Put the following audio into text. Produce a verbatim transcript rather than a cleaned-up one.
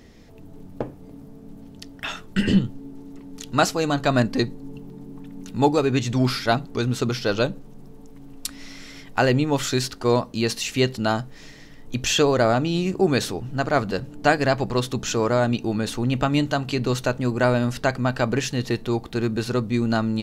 Ma swoje mankamenty. Mogłaby być dłuższa, powiedzmy sobie szczerze. Ale mimo wszystko jest świetna i przeorała mi umysł. Naprawdę. Ta gra po prostu przeorała mi umysł. Nie pamiętam, kiedy ostatnio grałem w tak makabryczny tytuł, który by zrobił na mnie